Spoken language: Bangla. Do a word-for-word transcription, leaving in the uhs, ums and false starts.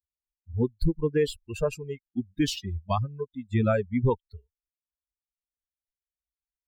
মধ্যপ্রদেশ প্রশাসনিক উদ্দেশ্যে বাহান্নটি জেলায় বিভক্ত।